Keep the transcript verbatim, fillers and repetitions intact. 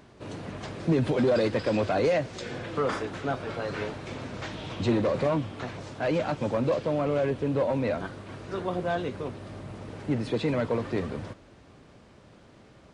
Din får du göra itu kamu tanya. Prosit, kenapa tadi? Jadi doktor? Aí, atma quando doktor allora ritendo o mia. Guarda lì, come? Io dispiacere ma quello che